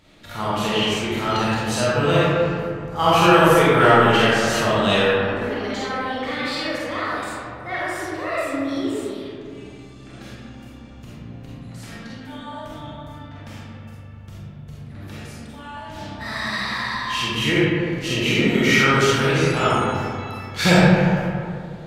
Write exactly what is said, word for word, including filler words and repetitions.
Conversations we contact him separately. I'm sure he'll figure out where Jackson's from later. Pretty much already kind of sure it's Alex. That was surprisingly easy. Should you, should you be sure it's crazy? Um,